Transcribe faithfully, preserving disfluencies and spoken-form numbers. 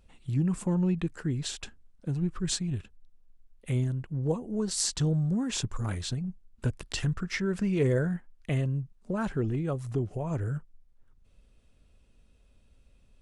uniformly decreased as we proceeded. And what was still more surprising, that the temperature of the air, and latterly of the water,